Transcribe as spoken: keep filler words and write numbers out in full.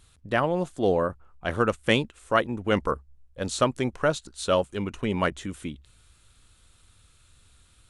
Down on the floor, I heard a faint, frightened whimper, and something pressed itself in between my two feet.